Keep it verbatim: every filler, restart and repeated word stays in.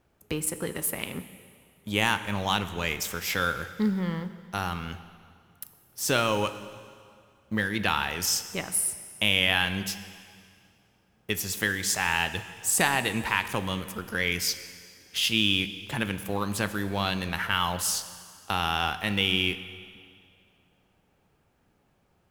basically the same. Yeah, in a lot of ways, for sure. Mm-hmm. Um, so Mary dies. Yes. And it's this very sad, sad, impactful moment for Grace. She kind of informs everyone in the house, uh, and they